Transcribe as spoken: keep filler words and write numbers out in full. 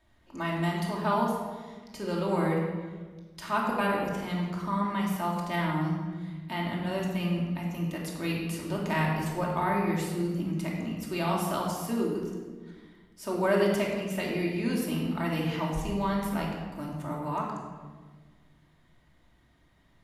my mental health to the Lord, talk about it with Him, calm myself down. And another thing I think that's great to look at is what are your soothing techniques? We all self-soothe. So what are the techniques that you're using? Are they healthy ones, like going for a walk?